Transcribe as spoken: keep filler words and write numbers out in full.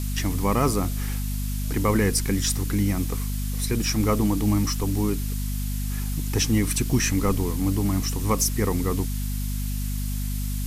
чем в два раза прибавляется количество клиентов. В следующем году мы думаем, что будет, точнее в текущем году, мы думаем, что в двадцать первом году